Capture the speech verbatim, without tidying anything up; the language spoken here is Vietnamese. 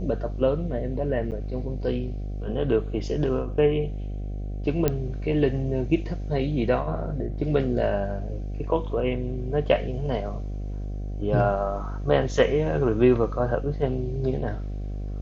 bài tập lớn mà em đã làm ở trong công ty, mà nếu được thì sẽ đưa cái chứng minh, cái link GitHub hay gì đó để chứng minh là cái code của em nó chạy như thế nào. Thì uh, mấy anh sẽ review và coi thử xem như thế nào.